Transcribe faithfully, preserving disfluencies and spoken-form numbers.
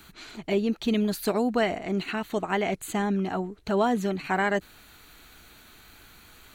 يمكن من الصعوبة نحافظ على أجسامنا أو توازن حرارة